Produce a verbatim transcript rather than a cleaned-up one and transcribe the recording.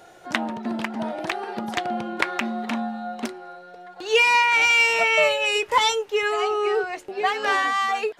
Yay! Thank you! Thank you! Bye-bye!